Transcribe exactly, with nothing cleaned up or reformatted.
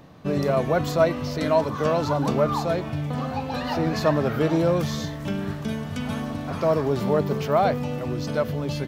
The uh, website, seeing all the girls on the website, seeing some of the videos, I thought it was worth a try. It was definitely successful.